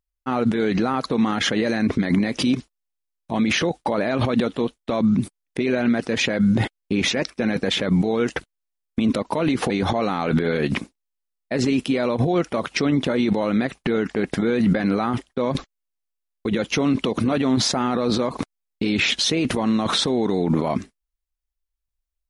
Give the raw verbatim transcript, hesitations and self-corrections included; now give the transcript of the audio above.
Álvölgy látomása jelent meg neki, ami sokkal elhagyatottabb, félelmetesebb és rettenetesebb volt, mint a kaliforniai halálvölgy. Ezékiel a holtak csontjaival megtöltött völgyben látta, hogy a csontok nagyon szárazak és szét vannak szóródva.